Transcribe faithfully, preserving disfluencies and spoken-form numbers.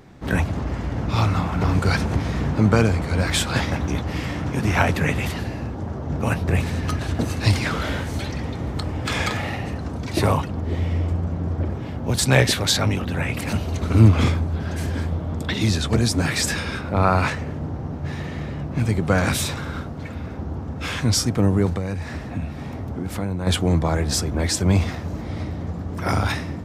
Drink. Oh, no, no, I'm good. I'm better than good, actually. You're, you're dehydrated. Go on, drink. Thank you. So, what's next for Samuel Drake, huh? Mm. Jesus, what is next? Uh, I'm gonna take a bath. I'm gonna sleep on a real bed. Maybe find a nice warm body to sleep next to me. Uh...